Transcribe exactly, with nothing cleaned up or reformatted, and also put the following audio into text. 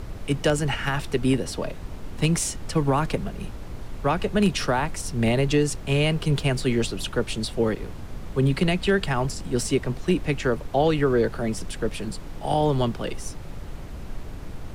It doesn't have to be this way. Thanks to Rocket Money. Rocket Money tracks, manages, and can cancel your subscriptions for you. When you connect your accounts, you'll see a complete picture of all your recurring subscriptions all in one place.